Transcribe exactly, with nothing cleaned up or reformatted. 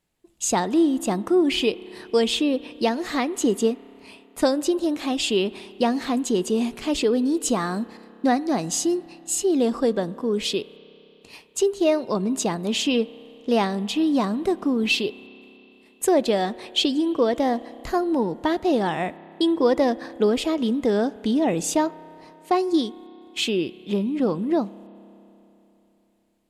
小丽讲故事，我是杨涵姐姐。从今天开始，杨涵姐姐开始为你讲暖暖心系列绘本故事。今天我们讲的是两只羊的故事，作者是英国的汤姆·巴贝尔，英国的罗莎琳德·比尔肖，翻译是任蓉蓉。